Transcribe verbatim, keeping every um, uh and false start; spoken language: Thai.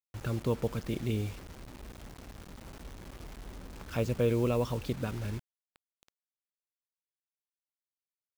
ทำตัวปกติดีใครจะไปรู้แล้วว่าเขาคิดแบบนั้น